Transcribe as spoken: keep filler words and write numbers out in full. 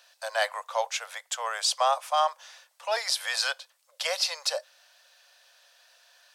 an Agriculture Victoria Smart Farm, please visit Get Into